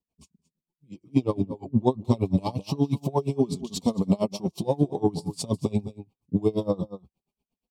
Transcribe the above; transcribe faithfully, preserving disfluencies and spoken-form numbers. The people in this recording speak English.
you know, work kind of naturally for you? Was it just kind of a natural flow, or was it something where